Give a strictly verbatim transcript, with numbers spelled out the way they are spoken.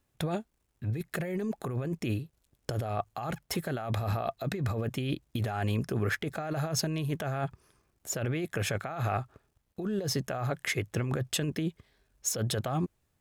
त्व विक्रयणं कुर्वन्ति तदा आर्थिकलाभः अपि भवति। इदानीं तु वृष्टिकालः सन्निहितः, सर्वे कृषकाः उल्लसिताः क्षेत्रं गच्छन्ति, सज्जतां